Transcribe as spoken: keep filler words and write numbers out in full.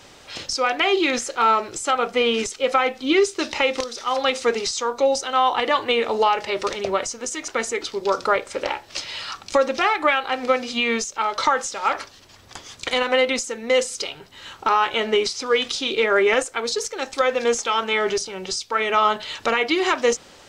So I may use um, some of these. If I use the papers only for these circles and all, I don't need a lot of paper anyway, so the six by six would work great for that. For the background, I'm going to use uh, cardstock, and I'm going to do some misting uh, in these three key areas. I was just going to throw the mist on there, just, you know, just spray it on, but I do have this